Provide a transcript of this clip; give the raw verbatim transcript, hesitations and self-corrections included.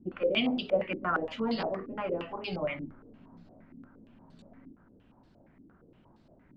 Mikelen ikerketa batzuen laburpena irakurri nuen.